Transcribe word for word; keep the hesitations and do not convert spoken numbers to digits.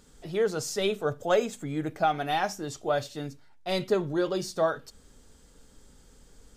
Here's a safer place for you to come and ask those questions and to really start